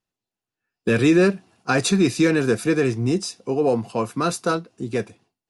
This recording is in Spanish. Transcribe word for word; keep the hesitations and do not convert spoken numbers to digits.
The Reader ha hecho ediciones de Friedrich Nietzsche, Hugo von Hofmannsthal y Goethe.